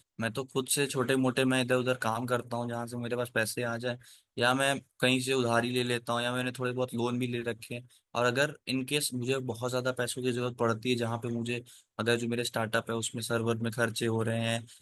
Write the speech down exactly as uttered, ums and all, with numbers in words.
मैं तो खुद से छोटे मोटे मैं इधर उधर काम करता हूँ जहां से मेरे पास पैसे आ जाए, या मैं कहीं से उधारी ले लेता हूँ, या मैंने थोड़े बहुत लोन भी ले रखे हैं। और अगर इन केस मुझे बहुत ज्यादा पैसों की जरूरत पड़ती है, जहाँ पे मुझे, अगर जो मेरे स्टार्टअप है उसमें सर्वर में खर्चे हो रहे हैं,